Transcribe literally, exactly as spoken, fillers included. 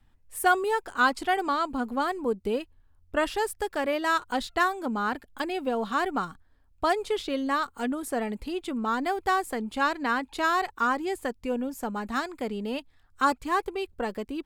સમ્યક આચરણમાં ભગવાન બુદ્ધે પ્રશસ્ત કરેલા અષ્ટાંગ માર્ગ અને વ્યવહારમાં પંચશીલના અનુસરણથી જ માનવતા સંચારના ચાર આર્ય સત્યોનું સમાધાન કરીને આધ્યાત્મિક પ્રગતિ